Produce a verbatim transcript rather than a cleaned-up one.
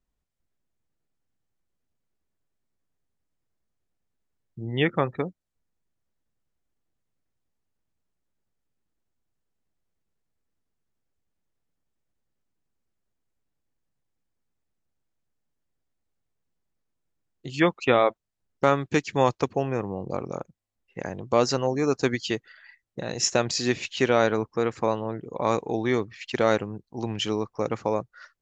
Niye kanka? Yok ya, ben pek muhatap olmuyorum onlarla. Yani bazen oluyor da tabii ki, yani istemsizce fikir ayrılıkları falan ol- a- oluyor. Fikir ayrımcılıkları falan.